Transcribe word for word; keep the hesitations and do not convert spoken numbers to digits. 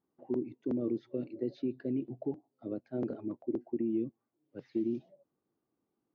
Amakuru ituma ruswa idacika ni uko abatanga amakuru kuri yo batiri